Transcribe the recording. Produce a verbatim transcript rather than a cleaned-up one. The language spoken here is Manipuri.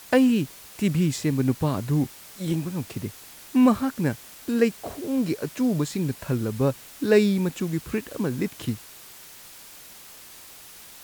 ꯑꯩ ꯇꯤ ꯚꯤ ꯁꯦꯝꯕ ꯅꯨꯄꯥ ꯑꯗꯨ ꯌꯦꯡꯕ ꯉꯝꯈꯤꯗꯦ꯫ ꯃꯍꯥꯛꯅ ꯂꯩꯈꯣꯝꯒꯤ ꯑꯆꯨꯕꯁꯤꯡꯅ ꯊꯜꯂꯕ ꯂꯩ ꯃꯆꯨꯒꯤ ꯐꯨꯔꯤꯠ ꯑꯃ ꯂꯤꯠꯈꯤ꯫